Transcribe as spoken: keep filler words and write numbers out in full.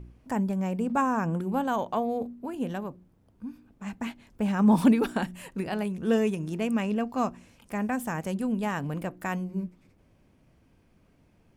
กันยังไงได้บ้างหรือว่าเราเอาอุ้ยเห็นแล้วแบบไปไปไปหาหมอดีกว่าหรืออะไรเลยอย่างนี้ได้ไหมแล้วก็การรักษาจะยุ่งยากเหมือนกับการ